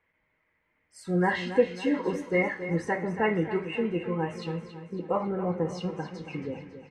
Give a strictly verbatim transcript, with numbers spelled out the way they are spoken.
Son architecture austère ne s'accompagne d'aucune décoration ni ornementation particulière.